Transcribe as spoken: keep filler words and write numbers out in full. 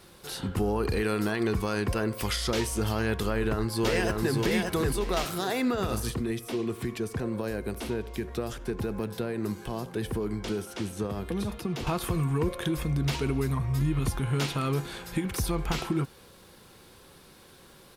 Boah, ey, dein Engelwald, einfach scheiße, H R drei dann so, ey, dann so. Beat und sogar Reime. Dass ich nicht solo Features kann, war ja ganz nett gedacht. Hätte aber deinem Part echt folgendes gesagt. Kommen wir noch zum Part von Roadkill, von dem ich by the way noch nie was gehört habe. Hier gibt es zwar ein paar coole